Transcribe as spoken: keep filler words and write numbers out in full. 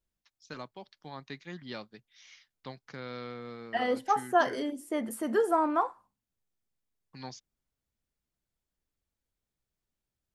C'est la porte pour intégrer l'I A V. Donc, Euh, euh, je pense que tu, ça, tu... euh, c'est c'est deux ans, non? non,